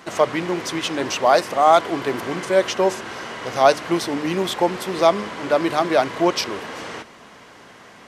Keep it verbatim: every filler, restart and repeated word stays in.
Eine Verbindung zwischen dem Schweißdraht und dem Grundwerkstoff, das heißt Plus und Minus kommen zusammen und damit haben wir einen Kurzschluss.